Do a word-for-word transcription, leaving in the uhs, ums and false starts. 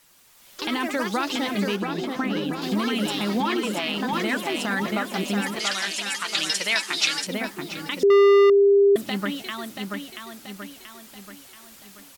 And after Russia invaded Ukraine, many in Taiwan say they're concerned about something happening to their country. To their country. Alan Ibrahim, Alan Ibrahim, Alan Ibrahim, Alan Ibrahim.